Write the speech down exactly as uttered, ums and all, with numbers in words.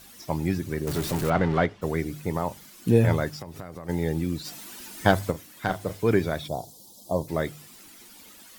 some music videos or something. I didn't like the way they came out. Yeah. And like sometimes I didn't even use half the half the footage I shot of like